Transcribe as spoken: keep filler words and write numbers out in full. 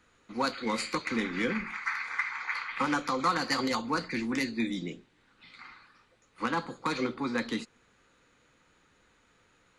Boîte où on stocke les vieux, en attendant la dernière boîte que je vous laisse deviner. Voilà pourquoi je me pose la question.